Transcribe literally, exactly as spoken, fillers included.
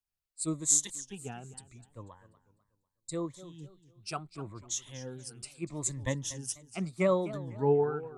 So the stick began to beat the lad, till he jumped over chairs and tables and benches, and yelled and roared.